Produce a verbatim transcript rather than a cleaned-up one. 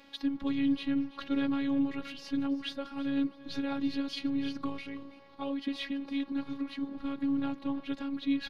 Z tym pojęciem, które mają może wszyscy na ustach, ale z realizacją jest gorzej. A Ojciec Święty jednak zwrócił uwagę na to, że tam, gdzie jest